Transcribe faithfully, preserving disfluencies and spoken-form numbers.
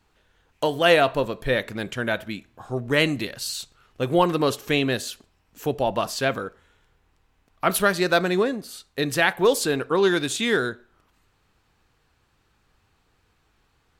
a layup of a pick and then turned out to be horrendous. Like one of the most famous football busts ever. I'm surprised he had that many wins. And Zach Wilson, earlier this year,